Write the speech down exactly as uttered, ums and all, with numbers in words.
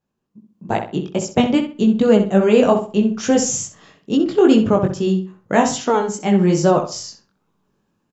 but it expanded into an array of interests, including property, restaurants, and resorts.